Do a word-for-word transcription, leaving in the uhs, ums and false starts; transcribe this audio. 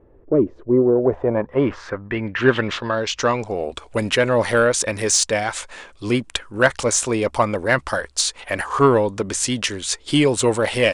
Twice we were within an ace of being driven from our stronghold when General Harris and his staff leaped recklessly upon the ramparts and hurled the besiegers heels over head